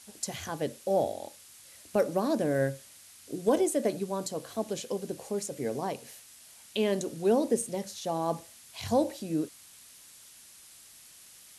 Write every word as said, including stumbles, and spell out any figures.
to have it all, but rather, what is it that you want to accomplish over the course of your life? And will this next job help you